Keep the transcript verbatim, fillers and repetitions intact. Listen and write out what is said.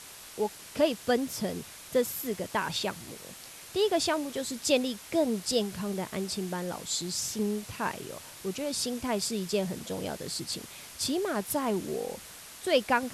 我可以分成这四个大项目。第一个项目就是建立更健康的安亲班老师心态哦，我觉得心态是一件很重要的事情。起码在我最刚